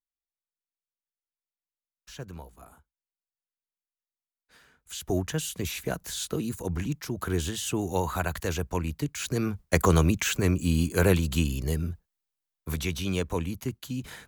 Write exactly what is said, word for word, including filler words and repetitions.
Przedmowa. Współczesny świat stoi w obliczu kryzysu o charakterze politycznym, ekonomicznym i religijnym. W dziedzinie polityki